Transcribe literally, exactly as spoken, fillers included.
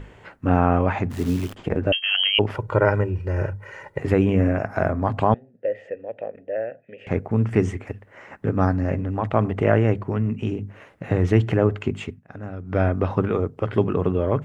مع واحد زميلي كده، بفكر اعمل آه، زي آه، مطعم. بس المطعم ده مش هيكون فيزيكال، بمعنى ان المطعم بتاعي هيكون ايه، آه، زي كلاود كيتشن. انا ب- باخد بطلب الاوردرات